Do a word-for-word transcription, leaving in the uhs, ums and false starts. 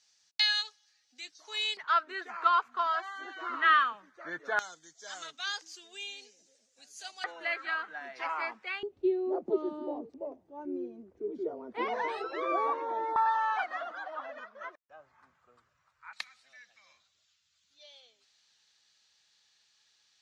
The queen of this golf course now. The time, the time. I'm about to win with so much pleasure. I said thank you for coming.